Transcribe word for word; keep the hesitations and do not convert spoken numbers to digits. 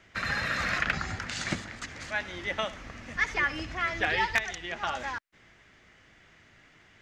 换你溜。那小鱼开，小鱼开你溜好了。